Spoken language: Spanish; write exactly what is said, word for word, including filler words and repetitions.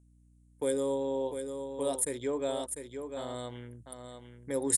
Puedo, puedo, puedo hacer yoga, hacer yoga. Um, um, me gusta